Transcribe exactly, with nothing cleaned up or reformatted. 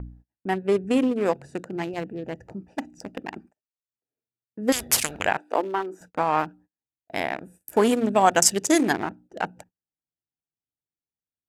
Men vi vill ju också kunna erbjuda ett komplett sortiment. Vi tror att om man ska eh, få in vardagsrutinen att, att